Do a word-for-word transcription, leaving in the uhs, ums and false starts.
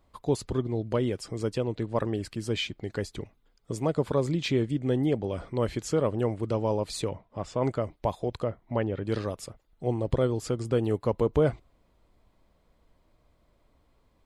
легко спрыгнул боец, затянутый в армейский защитный костюм. Знаков различия видно не было, но офицера в нем выдавало все – осанка, походка, манера держаться. Он направился к зданию ка пэ пэ,